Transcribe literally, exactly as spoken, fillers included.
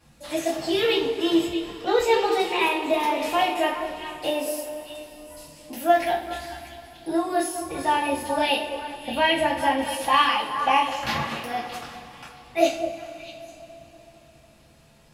The security, Lewis Hamilton and uh, the fire truck is, Lewis is on his leg, the fire truck's on his side, back side.